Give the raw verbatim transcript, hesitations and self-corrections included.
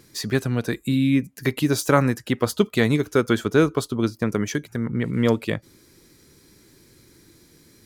себе там это... И какие-то странные такие поступки, они как-то... То есть вот этот поступок, затем там еще какие-то мелкие...